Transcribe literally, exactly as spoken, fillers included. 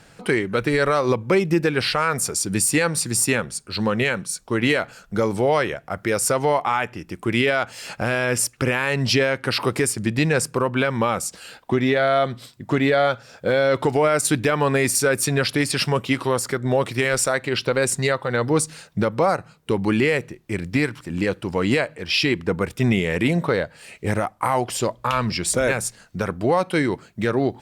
Bet tai yra labai didelis šansas visiems, visiems žmonėms, kurie galvoja apie savo ateitį, kurie e, sprendžia kažkokias vidinės problemas, kurie, kurie e, kovoja su demonais atsineštais iš mokyklos, kad mokytojas sakė, iš tavęs nieko nebus. Dabar tobulėti ir dirbti Lietuvoje ir šiaip dabartinėje rinkoje yra aukso amžius, Taip. Nes darbuotojų gerų